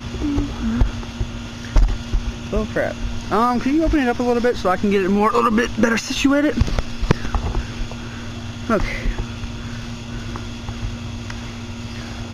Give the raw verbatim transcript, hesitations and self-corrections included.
Oh crap. Um, can you open it up a little bit so I can get it more, a little bit better situated? Okay.